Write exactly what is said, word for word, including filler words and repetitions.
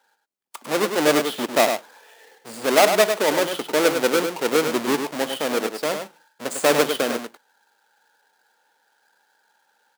מה זאת אומרת שליטה? זה לאו דווקא אומר שכל הדברים קורים בדיוק כמו שאני רוצה, בסדר שאני